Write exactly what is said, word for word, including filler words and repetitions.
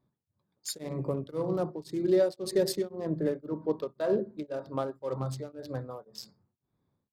Se encontró una posible asociación entre el grupo total y las malformaciones menores.